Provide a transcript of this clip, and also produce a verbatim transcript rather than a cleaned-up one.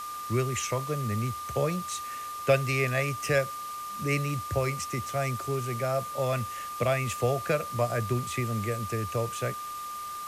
really struggling. They need points. Dundee United, they need points to try and close the gap on Brian's Falkirk, but I don't see them getting to the top six.